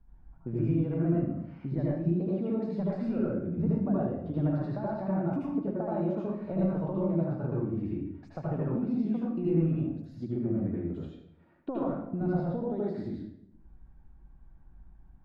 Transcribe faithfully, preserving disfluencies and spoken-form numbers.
Συγκεκριμένη. Γιατί έχει όρεξη για ξύλο, δεν την παλεύει. Και για να ξεσκάσει, κάνει ένα τσούκ και πετάει έξω ένα φωτό για να σταθεροποιηθεί. Σταθεροποίηση ίσως ηρεμία στη συγκεκριμένη περίπτωση. Τώρα, να σας πω το εξής.